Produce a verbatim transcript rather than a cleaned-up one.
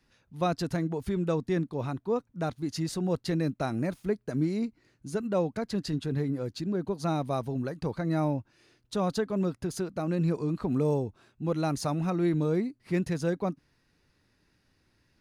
và trở thành bộ phim đầu tiên của Hàn Quốc đạt vị trí số một trên nền tảng Netflix tại Mỹ, dẫn đầu các chương trình truyền hình ở chín mươi quốc gia và vùng lãnh thổ khác nhau. Trò chơi con mực thực sự tạo nên hiệu ứng khổng lồ, một làn sóng Halloween mới khiến thế giới quan